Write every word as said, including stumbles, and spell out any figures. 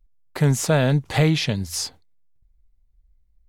concerned patients.